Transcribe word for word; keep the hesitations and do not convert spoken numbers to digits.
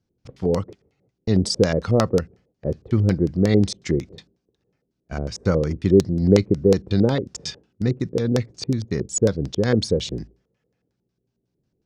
Fork in Sag Harbor at two hundred Main Street. Uh, so if you didn't make it there tonight, make it there next Tuesday at seven, jam session.